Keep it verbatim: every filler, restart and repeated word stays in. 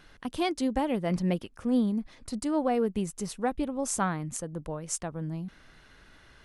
I can't do better than to make it clean, to do away with these disreputable signs, said the boy stubbornly.